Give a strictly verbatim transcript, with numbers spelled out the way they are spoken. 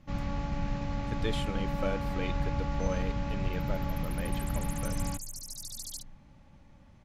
Additionally, Third Fleet could deploy in the event of a major conflict.